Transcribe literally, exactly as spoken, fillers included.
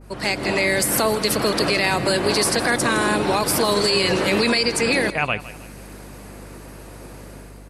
Packed in there, so difficult to get out, but we just took our time, walked slowly, and, and we made it to here. L A